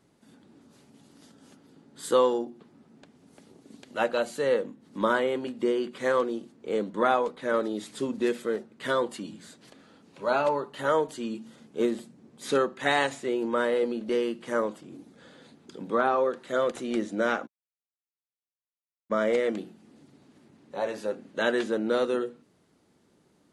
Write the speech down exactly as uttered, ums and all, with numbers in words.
So, like I said, Miami-Dade County and Broward County is two different counties. Broward County is surpassing Miami-Dade County. Broward County is not Miami. That is a that is another